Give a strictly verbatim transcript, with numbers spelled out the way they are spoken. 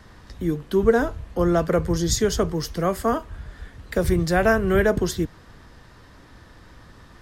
i octubre, on la preposició s'apostrofa, que fins ara no era possible.